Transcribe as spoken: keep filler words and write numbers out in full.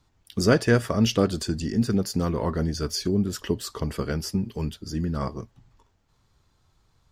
Seither veranstaltete die internationale Organisation des Clubs Konferenzen und Seminare.